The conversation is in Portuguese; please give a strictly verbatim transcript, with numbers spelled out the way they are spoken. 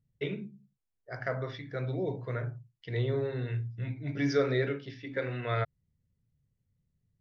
Quem acaba ficando louco, né? Que nem um, um, um prisioneiro que fica numa